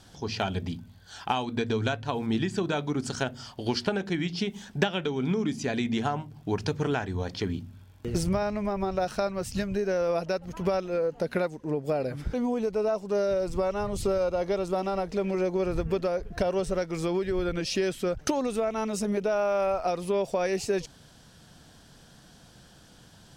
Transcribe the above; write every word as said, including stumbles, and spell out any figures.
خوشاله دي او د دولت او ملي سوداګرو څخه غوښتنه کوي چې دغه ډول نورې سیالۍ دي هم ورته پر لارې واچوي. زما نوم امان الله خان مسلم دی، د وحدت فوټبال تکړه لوبغاړی یم. مې ولیدل دا خو د ځوانانو سره راګر ځوانان اکله موږ ګوره د بد کارو سره ګرځولي و د نشې سره ټولو ځوانانو سره مې دا ارزو خواهش